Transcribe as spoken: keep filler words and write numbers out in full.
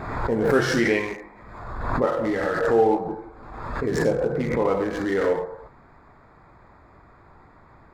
In the first reading, what we are told is that the people of Israel